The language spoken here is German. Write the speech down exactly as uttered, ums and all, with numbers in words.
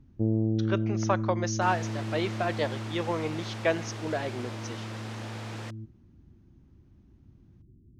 Drittens, Herr Kommissar, ist der Beifall der Regierungen nicht ganz uneigennützig.